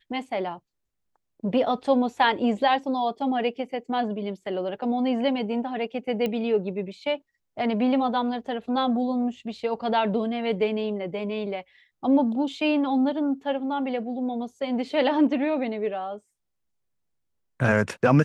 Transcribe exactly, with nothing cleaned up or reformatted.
Mesela bir atomu sen izlersen o atom hareket etmez bilimsel olarak ama onu izlemediğinde hareket edebiliyor gibi bir şey. Yani bilim adamları tarafından bulunmuş bir şey o kadar done ve deneyimle, deneyle. Ama bu şeyin onların tarafından bile bulunmaması endişelendiriyor beni biraz. Evet. Ya